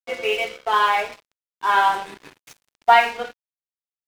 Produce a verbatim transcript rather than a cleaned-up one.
motivated by um, by looking